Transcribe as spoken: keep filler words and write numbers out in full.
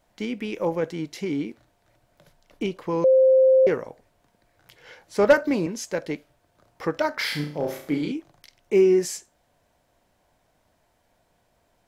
dB over dt equals zero. So that means that the production of B is